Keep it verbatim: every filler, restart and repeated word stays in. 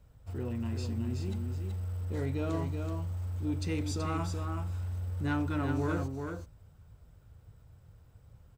Really nice and easy. There we go. There we go. Glue tapes off. Now I'm going to work.